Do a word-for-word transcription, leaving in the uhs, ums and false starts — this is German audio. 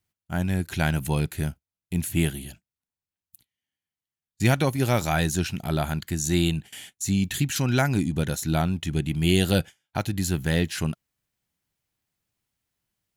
eine kleine Wolke in Ferien. Sie hatte auf ihrer Reise schon allerhand gesehen. Sie trieb schon lange über das Land, über die Meere, hatte diese Welt schon